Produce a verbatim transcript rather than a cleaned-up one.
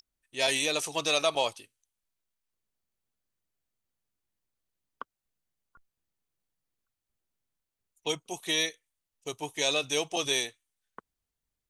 E aí ela foi condenada à morte. Foi porque foi porque ela deu poder